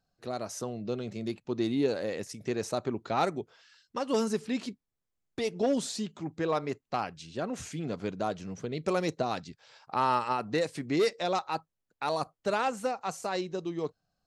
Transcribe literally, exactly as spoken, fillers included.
declaração dando a entender que poderia é, se interessar pelo cargo, mas o Hansi Flick pegou o ciclo pela metade, já no fim, na verdade, não foi nem pela metade. A, a D F B, ela, a, ela atrasa a saída do Joachim